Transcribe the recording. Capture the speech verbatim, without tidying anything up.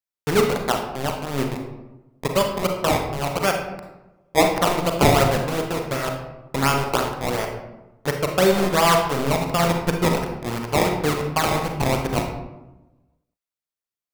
ini tetap ngap ini tetap tetap ngap dah orang kita tahu ada itu dah penantang oleh tetapi juga penonton betul untuk tentang semua itu